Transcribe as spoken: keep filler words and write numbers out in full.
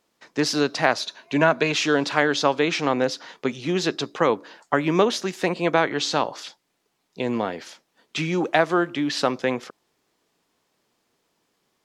This is a test. Do not base your entire salvation on this, but use it to probe. Are you mostly thinking about yourself in life? Do you ever do something for